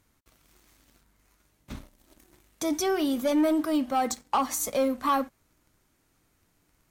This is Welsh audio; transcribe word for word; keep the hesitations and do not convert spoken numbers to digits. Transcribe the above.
Dydw i ddim yn gwybod os yw pawb